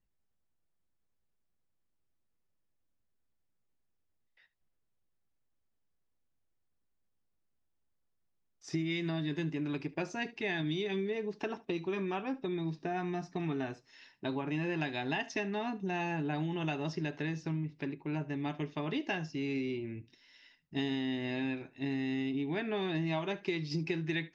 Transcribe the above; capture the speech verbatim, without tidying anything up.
Sí, no, yo te entiendo. Lo que pasa es que a mí, a mí me gustan las películas Marvel, pero me gustaban más como las, las Guardianes de la Galaxia, ¿no? La, la uno, la dos y la tres son mis películas de Marvel favoritas. Y, eh, eh, y bueno, y ahora que, que el director